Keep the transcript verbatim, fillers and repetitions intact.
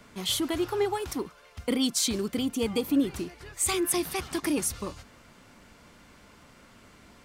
Asciugali come vuoi tu. Ricci, nutriti e definiti, senza effetto crespo.